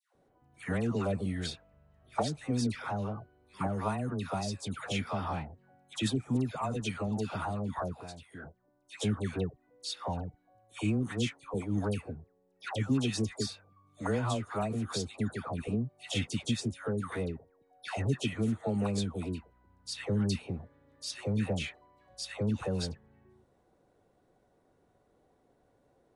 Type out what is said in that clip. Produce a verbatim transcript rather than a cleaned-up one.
May the weather years. Our train is piled up. My rider rides in twenty-five high. We just moved out of the jungle to Highland Park last year. Things were good. Solid. We weren't rich, but we worked them. I do logistics, warehouse riding for a sneaker company, and to teach us third grade. I hit the gym four mornings a week. Same routine. Same bench. Same toilet.